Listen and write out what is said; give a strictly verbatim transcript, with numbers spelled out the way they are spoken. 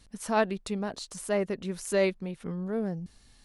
It's hardly too much to say that you've saved me from ruin.